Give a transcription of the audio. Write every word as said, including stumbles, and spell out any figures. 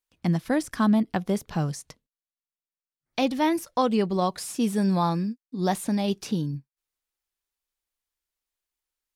in the first comment of this post. Advanced Audio Blog Season one, Lesson eighteen.